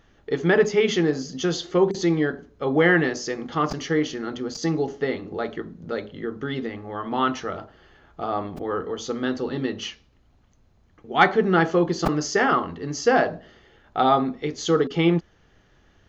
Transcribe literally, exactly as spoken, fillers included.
If meditation is just focusing your awareness and concentration onto a single thing, like your like your breathing or a mantra, um, or or some mental image, why couldn't I focus on the sound instead? Um, it sort of came